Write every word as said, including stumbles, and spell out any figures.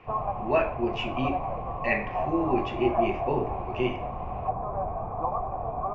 What would you eat and who would you eat with? Oh, okay.